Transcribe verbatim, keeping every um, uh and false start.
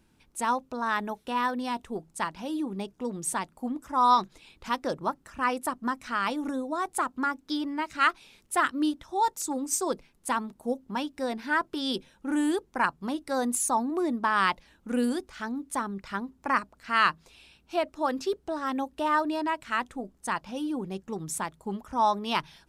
เจ้าปลานกแก้วเนี่ยถูกจัดให้อยู่ในกลุ่มสัตว์คุ้มครองถ้าเกิดว่าใครจับมาขายหรือว่าจับมากินนะคะจะมีโทษสูงสุดจำคุกไม่เกินห้าปีหรือปรับไม่เกิน สองหมื่น บาทหรือทั้งจำทั้งปรับค่ะเหตุผลที่ปลานกแก้วเนี่ยนะคะถูกจัดให้อยู่ในกลุ่มสัตว์คุ้มครองเนี่ย